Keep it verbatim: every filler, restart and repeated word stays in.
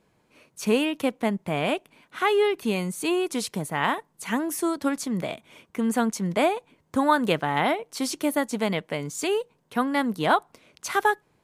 제일캐펜텍, 하율 디엔씨 주식회사, 장수 돌침대, 금성침대, 동원개발, 주식회사 지벤에프엔씨, 경남기업, 차박